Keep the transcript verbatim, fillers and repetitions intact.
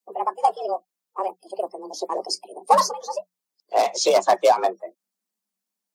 Pero a partir de aquí digo, a ver, que yo quiero que el mundo sepa lo que he escrito. ¿Fue más o menos así? Eh, sí, efectivamente.